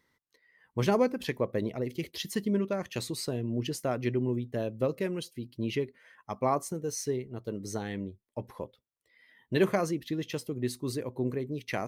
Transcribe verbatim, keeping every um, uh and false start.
Možná budete překvapeni, ale i v těch třiceti minutách času se může stát, že domluvíte velké množství knížek a plácnete si na ten vzájemný obchod. Nedochází příliš často k diskuzi o konkrétních